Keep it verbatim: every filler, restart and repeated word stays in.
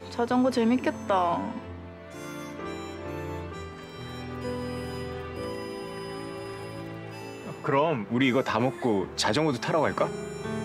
자전거 재밌겠다. 그럼 우리 이거 다 먹고 자전거도 타러 갈까?